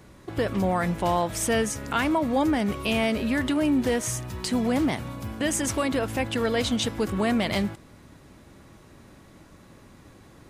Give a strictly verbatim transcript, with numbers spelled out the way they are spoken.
A bit more involved, says, I'm a woman and you're doing this to women. This is going to affect your relationship with women, and